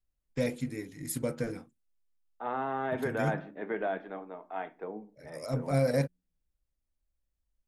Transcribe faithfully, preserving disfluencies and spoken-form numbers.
deck dele, esse batalhão, Ah, é entendeu? verdade, é verdade. Não, não. Ah, então, é, A- então. a- é